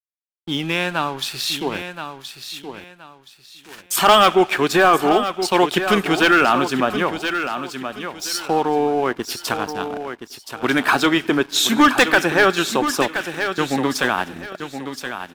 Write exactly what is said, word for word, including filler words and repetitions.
사랑하고 교제하고 서로 깊은 교제를 나누지만요, 서로에게 집착하지 않아요. 우리는 가족이기 때문에 죽을 때까지 헤어질 수 없어. 이 공동체가 아닙니다.